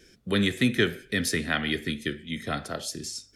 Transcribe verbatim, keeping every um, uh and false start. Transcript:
When you think of M C Hammer, you think of You Can't Touch This.